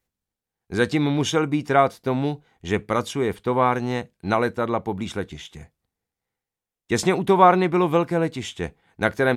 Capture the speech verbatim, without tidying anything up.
Zatím musel být rád tomu, že pracuje v továrně na letadla poblíž letiště. Těsně u továrny bylo velké letiště, na kterém